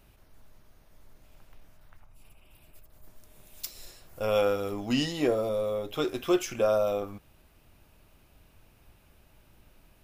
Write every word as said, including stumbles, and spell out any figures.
Euh, oui, euh, toi, toi tu l'as